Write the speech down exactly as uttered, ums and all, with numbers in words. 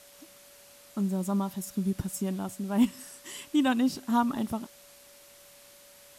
unser Sommerfest-Revue passieren lassen, weil Nina und ich haben einfach